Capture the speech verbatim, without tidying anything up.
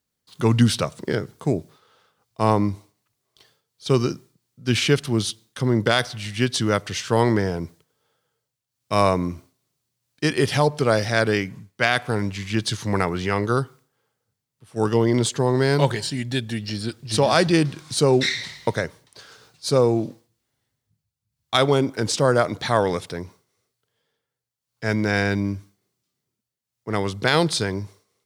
go do stuff. Yeah, cool. Um, so the the shift was coming back to jiu-jitsu after strongman. Um, it, it helped that I had a background in jiu-jitsu from when I was younger, before going into strongman. Okay, so you did do jiu-jitsu. So I did. So okay, so I went and started out in powerlifting, and then when I was bouncing,